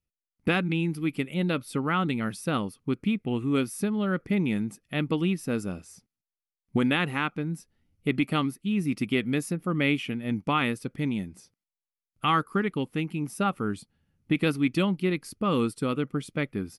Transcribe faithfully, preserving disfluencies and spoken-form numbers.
That means we can end up surrounding ourselves with people who have similar opinions and beliefs as us. When that happens, it becomes easy to get misinformation and biased opinions. Our critical thinking suffers because we don't get exposed to other perspectives.